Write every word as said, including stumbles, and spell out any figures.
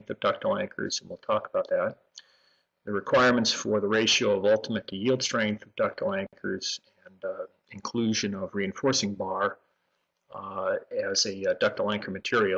the ductile anchors, and we'll talk about that. The requirements for the ratio of ultimate to yield strength of ductile anchors, and uh, inclusion of reinforcing bar uh, as a uh, ductile anchor material.